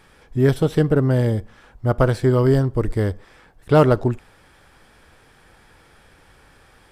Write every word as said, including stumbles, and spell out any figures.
Y eso siempre me, me ha parecido bien porque, claro, la cultura